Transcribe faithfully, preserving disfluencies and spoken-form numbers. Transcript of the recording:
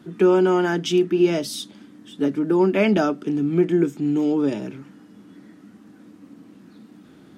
turn on our G P S so that we don't end up in the middle of nowhere.